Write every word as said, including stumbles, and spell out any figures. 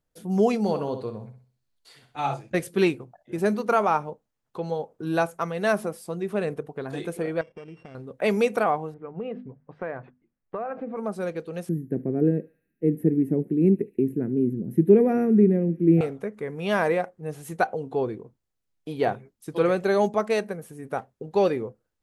muy monótono. Ah, sí. Te explico. Quizá en tu trabajo, como las amenazas son diferentes porque la Sí, gente se vive claro. actualizando, en mi trabajo es lo mismo. O sea, todas las informaciones que tú necesitas para darle el servicio a un cliente es la misma. Si tú le vas a dar un dinero a un cliente, que en mi área necesita un código. Y ya. Si tú le vas a Ok. entregar un paquete, necesita un código.